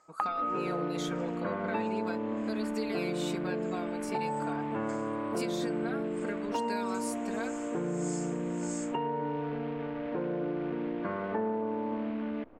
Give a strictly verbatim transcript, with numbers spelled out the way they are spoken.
Холме у неширокого пролива, разделяющего два материка. Тишина пробуждала страх.